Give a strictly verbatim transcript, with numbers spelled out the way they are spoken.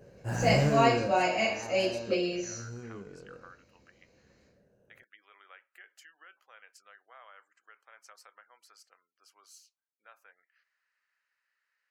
Set Y by X H, please. It could be literally like, get two red planets, and like, wow, I have red planets outside my home system. This was nothing.